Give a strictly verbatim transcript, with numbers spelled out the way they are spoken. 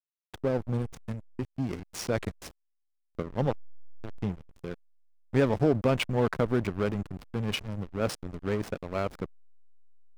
twelve minutes and fifty-eight seconds. So almost fifteen minutes there. We have a whole bunch more coverage of Reddington's finish and the rest of the race at Alaska.